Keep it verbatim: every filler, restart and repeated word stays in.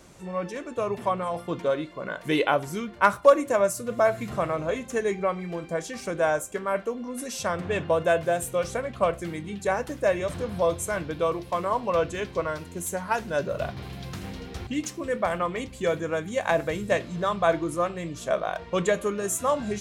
مراجعه به داروخانه ها خودداری کنند. وی افزود اخباری توسط برخی کانال های تلگرامی منتشر شده است که مردم روز شنبه با در دست داشتن کارت ملی جهت دریافت واکسن به داروخانه ها مراجعه کنند که صحت ندارد. هیچ گونه برنامه پیاده روی اربعین در ایلام برگزار نمی شود. حجت الاسلام